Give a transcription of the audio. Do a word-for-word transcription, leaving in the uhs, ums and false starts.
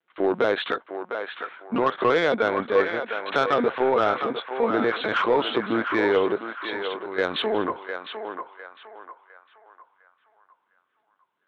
Voorbijster. Noord-Korea daarentegen staat aan de vooravond van wellicht zijn grootste bloeiperiode sinds de Koreaanse oorlog.